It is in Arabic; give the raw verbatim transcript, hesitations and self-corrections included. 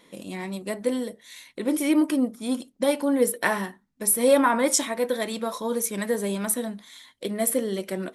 يعني بجد ال... البنت دي ممكن دي ده يكون رزقها، بس هي ما عملتش حاجات غريبة خالص يا ندى، زي مثلا الناس اللي كانوا